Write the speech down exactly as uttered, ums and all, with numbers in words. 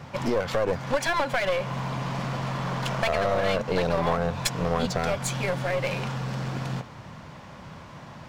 Yeah, Friday. What time on Friday? Like in the morning? Uh, yeah, like in the morning. In the morning time. He gets here Friday.